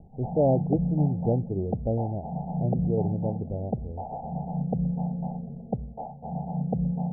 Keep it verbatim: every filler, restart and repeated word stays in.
We saw a glistening density of bayonet undulating above the barricade.